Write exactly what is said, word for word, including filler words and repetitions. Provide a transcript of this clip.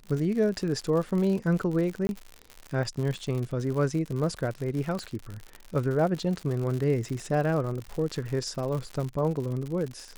"Will you go to the store for me, Uncle Wiggily?" asked Nurse Jane Fuzzy Wuzzy, the muskrat lady housekeeper, of the rabbit gentleman one day as he sat out on the porch of his hollow stump bungalow in the woods.